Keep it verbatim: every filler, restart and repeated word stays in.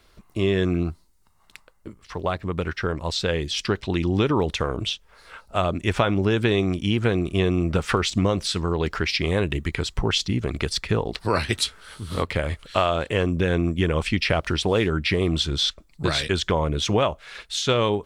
in, for lack of a better term, I'll say strictly literal terms, um, if I'm living even in the first months of early Christianity, because poor Stephen gets killed. Right. Okay. Uh, and then, you know, a few chapters later, James is is, right. is gone as well. So